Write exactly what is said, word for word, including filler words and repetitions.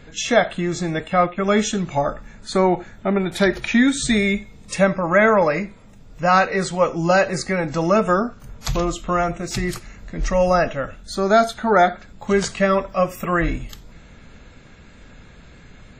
check using the calculation part. So I'm going to type Q C temporarily. That is what let is going to deliver. Close parentheses, Control Enter. So that's correct. Quiz count of three.